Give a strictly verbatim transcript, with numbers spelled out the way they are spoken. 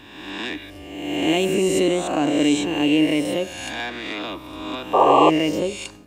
Life Insurance Corporation, again right side, again right side.